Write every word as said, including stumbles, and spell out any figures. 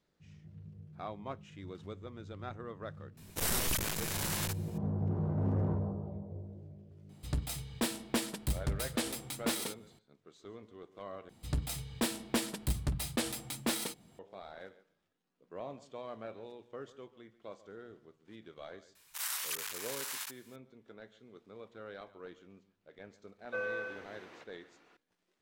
How much he was with them is a matter of record. By direction of the President and pursuant to authority four five, the Bronze Star Medal, first Oak Leaf Cluster with V device, for the heroic achievement in connection with military operations against an enemy of the United States